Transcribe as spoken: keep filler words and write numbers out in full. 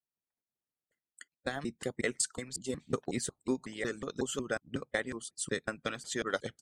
Sam y Capital Games hizo uso del uso durante varios de su cantones geográficos.